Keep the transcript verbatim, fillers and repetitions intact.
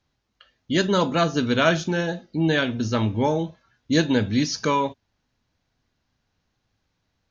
Jedne obrazy wyraźne, inne jakby za mgłą, jedne blisko.